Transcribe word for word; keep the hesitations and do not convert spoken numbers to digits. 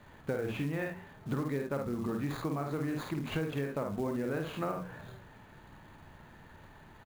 w Tereszynie, drugi etap był w Grodzisku Mazowieckim, trzeci etap było Nieleszno.